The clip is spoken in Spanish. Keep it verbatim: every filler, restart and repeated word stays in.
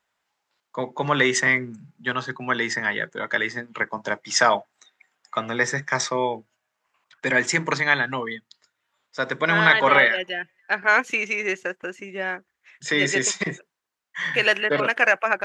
¿Cómo, cómo le dicen? Yo no sé cómo le dicen allá, pero acá le dicen recontrapisado. Cuando le haces caso, pero al cien por ciento a la novia. O sea, te ponen ah, una correa. Ya, ya, ya. Ajá, sí, sí, exacto, sí, ya. Sí, ya, sí, ya sí. Que le, le pone una carrera para